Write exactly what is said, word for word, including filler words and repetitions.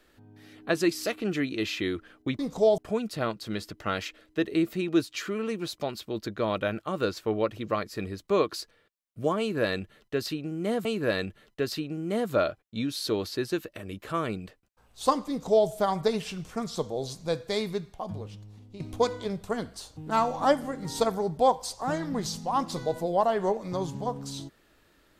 As a secondary issue, we point out to Mister Prash that if he was truly responsible to God and others for what he writes in his books, why then does he never then does he never use sources of any kind? Something called Foundation Principles that David published. He put in print. Now, I've written several books. I am responsible for what I wrote in those books.